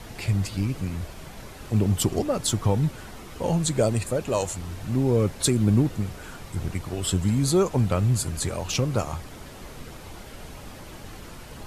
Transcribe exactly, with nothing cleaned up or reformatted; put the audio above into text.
kennt jeden. Und um zur Oma zu kommen, brauchen Sie gar nicht weit laufen. Nur zehn Minuten über die große Wiese und dann sind Sie auch schon da.